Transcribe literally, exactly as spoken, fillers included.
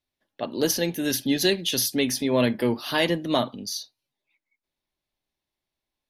But listening to this music just makes me want to go hide in the mountains.